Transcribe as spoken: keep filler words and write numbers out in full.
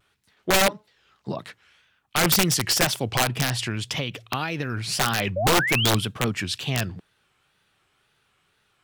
Well, look, I've seen successful podcasters take either side. Both of those approaches can